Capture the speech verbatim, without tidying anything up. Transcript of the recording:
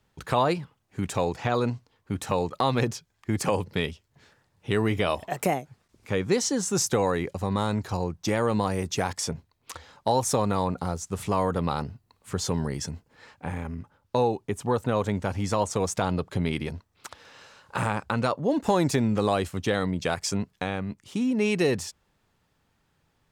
Kai, who told Helen, who told Omid, who told me. Here we go. Okay. Okay, this is the story of a man called Jeremiah Jackson, also known as the Florida Man for some reason. Um, oh, it's worth noting that he's also a stand-up comedian. Uh, and at one point in the life of Jeremy Jackson, um, he needed